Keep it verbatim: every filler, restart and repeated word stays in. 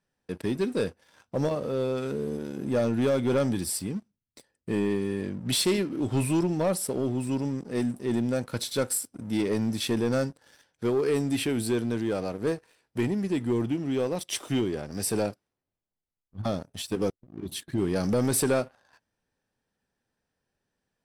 epeydir de ama e, yani rüya gören birisiyim. E, bir şey huzurum varsa o huzurum el, elimden kaçacak diye endişelenen ve o endişe üzerine rüyalar ve benim bir de gördüğüm rüyalar çıkıyor yani. Mesela ha işte bak çıkıyor yani ben mesela